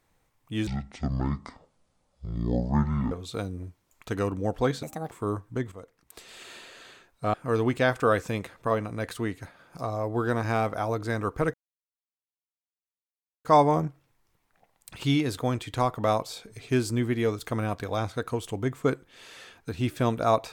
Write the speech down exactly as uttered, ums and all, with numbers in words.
use it to make more videos and to go to more places to look for Bigfoot. Uh, or the week after, I think, probably not next week, uh, we're going to have Alexander Pedikov on. He is going to talk about his new video that's coming out, the Alaska Coastal Bigfoot, that he filmed out